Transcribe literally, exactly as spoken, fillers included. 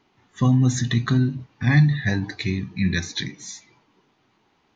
pharmaceutical and healthcare industries.